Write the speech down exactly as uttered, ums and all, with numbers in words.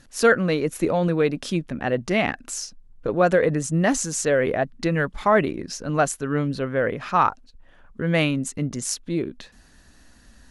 Certainly, it's the only way to keep them at a dance, but whether it is necessary at dinner parties, unless the rooms are very hot, remains in dispute.